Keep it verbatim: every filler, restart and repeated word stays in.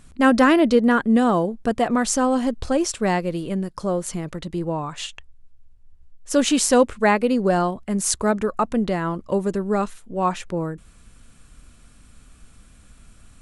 Now Dinah did not know but that Marcella had placed Raggedy in the clothes hamper to be washed. So she soaped Raggedy well and scrubbed her up and down over the rough washboard.